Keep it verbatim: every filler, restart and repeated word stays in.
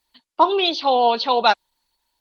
ต้องมีโชว์ โชว์แบบ